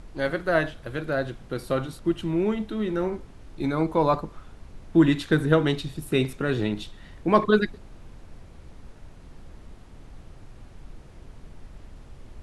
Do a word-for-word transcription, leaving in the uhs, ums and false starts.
É verdade, é verdade. O pessoal discute muito e não, e não coloca políticas realmente eficientes pra gente. Uma coisa que